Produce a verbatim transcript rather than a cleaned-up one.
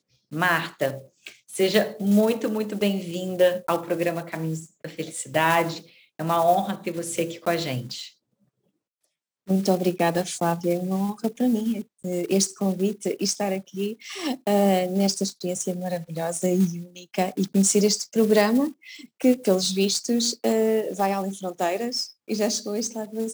Marta, seja muito, muito bem-vinda ao programa Caminhos da Felicidade. É uma honra ter você aqui com a gente. Muito obrigada, Flávia. É uma honra para mim este convite e estar aqui uh, nesta experiência maravilhosa e única e conhecer este programa que, pelos vistos, uh, vai além fronteiras e já chegou a este lado